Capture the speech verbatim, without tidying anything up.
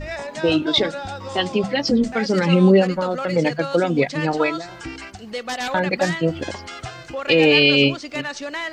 de ilusión. Cantinflas es un personaje muy amado también acá en Colombia. Mi abuela, fan de Cantinflas. Eh,